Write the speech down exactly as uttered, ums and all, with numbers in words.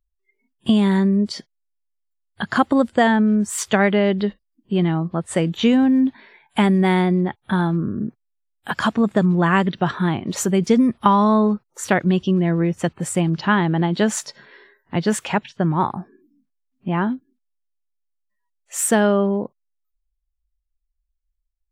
And a couple of them started, you know, let's say June, and then um, a couple of them lagged behind. So they didn't all start making their roots at the same time. And I just, I just kept them all. Yeah. So